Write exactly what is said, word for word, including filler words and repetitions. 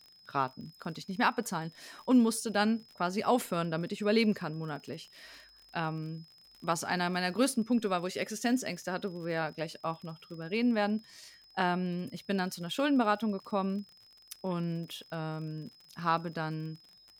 Raten. Konnte ich nicht mehr abbezahlen und musste dann quasi aufhören, damit ich überleben kann monatlich. Ähm, was einer meiner größten Punkte war, wo ich Existenzängste hatte, wo wir ja gleich auch noch drüber reden werden. Ähm, ich bin dann zu einer Schuldenberatung gekommen und ähm, habe dann